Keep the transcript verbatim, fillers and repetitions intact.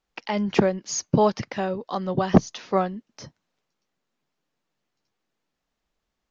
Entrance portico on the west front.